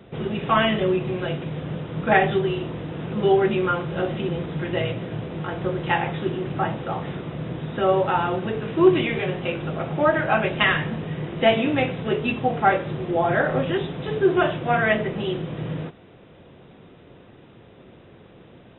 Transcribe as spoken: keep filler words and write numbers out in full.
It'll be fine, and then we can like gradually lower the amount of feedings per day until the cat actually eats by itself. So uh, with the food that you're going to take, so a quarter of a can that you mix with equal parts water, or just, just as much water as it needs.